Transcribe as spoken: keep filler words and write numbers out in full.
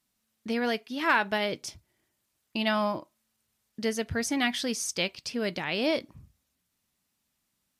they were like, yeah, but, you know, does a person actually stick to a diet?